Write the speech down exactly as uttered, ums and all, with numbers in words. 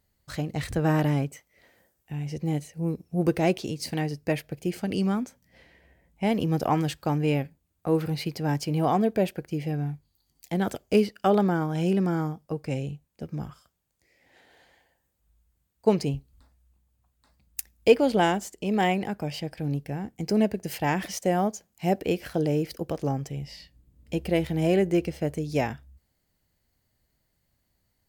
geen echte waarheid. Uh, is het net, hoe, hoe bekijk je iets vanuit het perspectief van iemand? Hè, en iemand anders kan weer over een situatie een heel ander perspectief hebben. En dat is allemaal helemaal oké. Okay. Dat mag. Komt-ie. Ik was laatst in mijn Akasha Chronica en toen heb ik de vraag gesteld, heb ik geleefd op Atlantis? Ik kreeg een hele dikke vette ja.